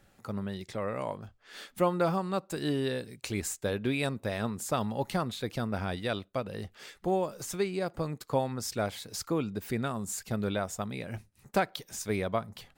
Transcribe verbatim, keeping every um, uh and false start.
ekonomi klarar av. För om du har hamnat i klister, du är inte ensam och kanske kan det här hjälpa dig. På svea punkt com slash skuldfinans kan du läsa mer. Tack Sveabank!